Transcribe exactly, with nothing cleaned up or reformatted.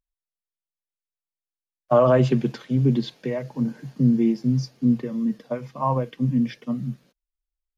Zahlreiche Betriebe des Berg- und Hüttenwesens und der Metallverarbeitung entstanden.